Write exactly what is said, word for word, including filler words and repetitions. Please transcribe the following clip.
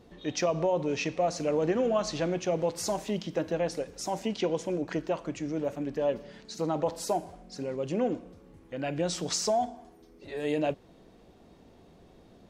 et tu abordes, je sais pas, c'est la loi des nombres, hein, si jamais tu abordes cent filles qui t'intéressent, cent filles qui ressemblent aux critères que tu veux de la femme de tes rêves, si tu en abordes cent, c'est la loi du nombre. Il y en a bien sur cent, il y en a